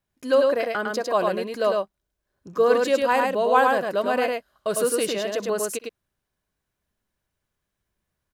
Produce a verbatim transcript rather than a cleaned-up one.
लोक रे आमच्या कॉलनींतलो. गरजेभायर बोवाळ घातलो मरे असोसिएशनाचे बसकेक.